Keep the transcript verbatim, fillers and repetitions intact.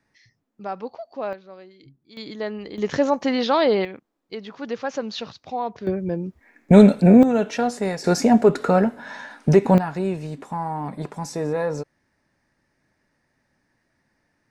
Bah, beaucoup quoi, genre il il il a une il est très intelligent et et du coup, des fois, ça me surprend un peu même. Nous, nous, notre chat, c'est c'est aussi un pot de colle. Dès qu'on arrive, il prend, il prend ses aises